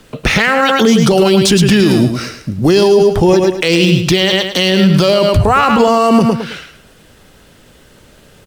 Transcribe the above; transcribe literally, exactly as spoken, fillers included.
apparently going to do will put a dent in the problem.